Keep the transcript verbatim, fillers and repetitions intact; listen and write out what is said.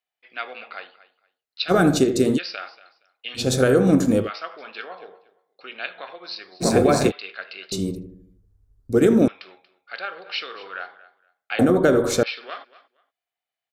n'ab'omukayi kyaba nikyetengesa enshashara y'omuntu nebaasa kwongerwaho kuri nayo kwaho obuzibu bwateekateekire buri muntu hatariho kushorora ayina obugabe kushashurwa